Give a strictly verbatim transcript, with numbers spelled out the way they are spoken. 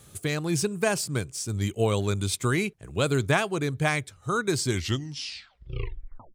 family's investments in the oil industry and whether that would impact her decisions.